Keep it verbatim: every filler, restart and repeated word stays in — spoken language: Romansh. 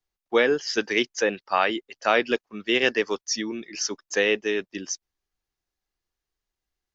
Quel sedrezza en pei e teidla cun vera devoziun il succeder dils